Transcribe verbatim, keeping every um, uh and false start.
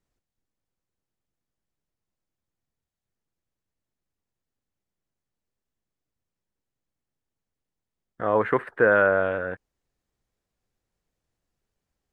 اه وشفت آه،